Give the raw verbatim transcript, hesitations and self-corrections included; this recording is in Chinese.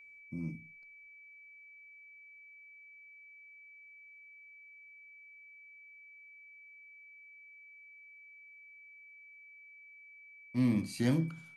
嗯，嗯，行，